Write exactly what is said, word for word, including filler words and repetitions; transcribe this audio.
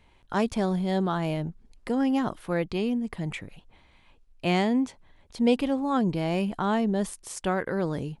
I tell him I am going out for a day in the country, and to make it a long day, I must start early.